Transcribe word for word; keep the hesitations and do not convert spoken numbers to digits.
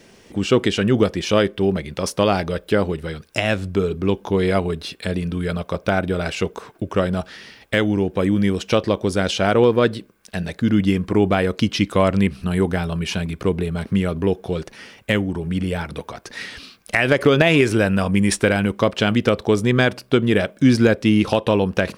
És a nyugati sajtó megint azt találgatja, hogy vajon elvből blokkolja, hogy elinduljanak a tárgyalások Ukrajna Európai Uniós csatlakozásáról, vagy ennek ürügyén próbálja kicsikarni a jogállamisági problémák miatt blokkolt euromilliárdokat. Elvekről nehéz lenne a miniszterelnök kapcsán vitatkozni, mert többnyire üzleti, hatalomtechnikai